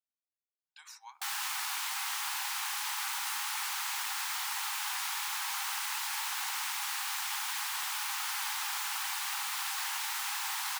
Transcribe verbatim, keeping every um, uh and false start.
Deux fois.